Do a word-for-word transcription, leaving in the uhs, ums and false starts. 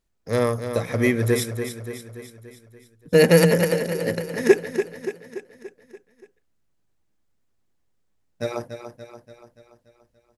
اه تا- حبيبي تسلم. اه